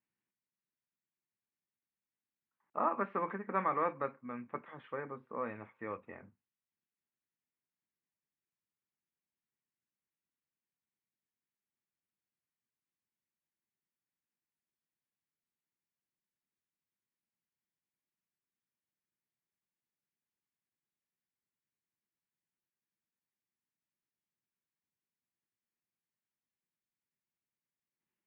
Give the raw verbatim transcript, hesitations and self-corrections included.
آه، بس هو كده، كده مع الوقت بقت منفتحة شوية، بس آه، يعني احتياطي يعني.